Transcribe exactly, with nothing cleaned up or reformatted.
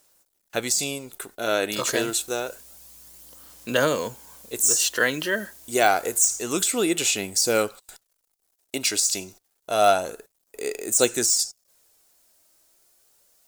Have you seen uh, any okay. trailers for that? No. It's The Stranger? Yeah, it's it looks really interesting. So, interesting. Uh, it's like this